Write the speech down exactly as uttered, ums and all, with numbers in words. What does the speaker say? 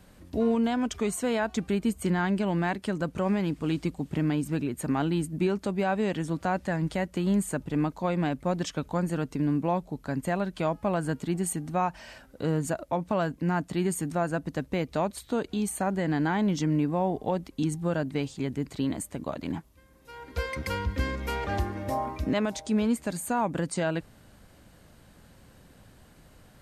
U Nemačkoj sve jači pritisci na Angelu Merkel da promeni politiku prema izbjeglicama. List Bild objavio je rezultate ankete I N S A prema kojima je podrška konzervativnom bloku kancelarke opala za trideset dva opala na trideset dva zarez pet posto i sada je na najnižem nivou od izbora dve hiljade trinaeste. godine. Nemački ministar saobraćaja